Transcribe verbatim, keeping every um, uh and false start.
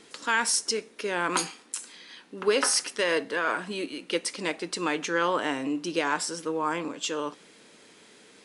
plastic um, whisk that uh, you, it gets connected to my drill and degasses the wine, which will